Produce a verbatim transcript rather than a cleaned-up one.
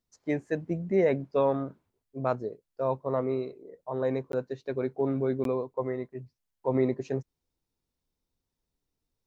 স্কিলসের দিক দিয়ে একদম বাজে। তখন আমি অনলাইনে খোঁজার চেষ্টা করি কোন বইগুলো কমিউনিকেশন কমিউনিকেশন